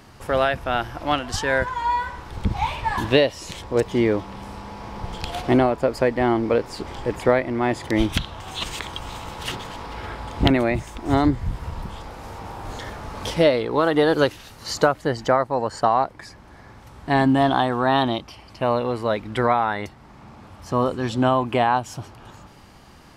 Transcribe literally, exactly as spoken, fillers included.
For life, uh, I wanted to share this with you. I know it's upside down, but it's it's right in my screen. Anyway, um, okay, what I did is I stuffed this jar full of socks, and then I ran it till it was like dry, so that there's no gas